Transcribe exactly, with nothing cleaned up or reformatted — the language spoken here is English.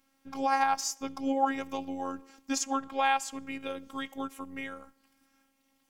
glass, the glory of the Lord. This word glass would be the Greek word for mirror.